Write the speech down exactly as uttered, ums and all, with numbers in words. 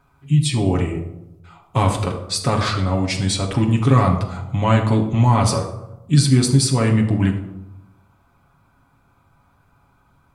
и теории. Автор – старший научный сотрудник РАНД Майкл Мазер, известный своими публикациями.